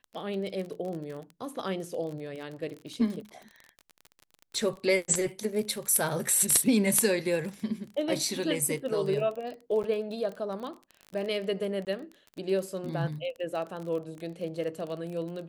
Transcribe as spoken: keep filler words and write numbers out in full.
aynı evde olmuyor. Asla aynısı olmuyor yani garip bir Hı. şekilde. Çok lezzetli ve çok sağlıksız yine söylüyorum. Evet Aşırı çıtır çıtır lezzetli oluyor. oluyor ve o rengi yakalamak. Ben evde denedim. Biliyorsun Hı ben hı. evde zaten doğru düzgün tencere tavanın yolunu